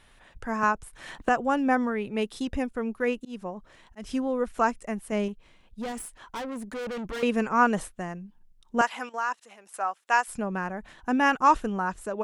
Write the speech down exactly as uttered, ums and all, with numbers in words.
Perhaps that one memory may keep him from great evil, and he will reflect and say, "Yes, I was good and brave and honest then." Let him laugh to himself, that's no matter. A man often laughs at what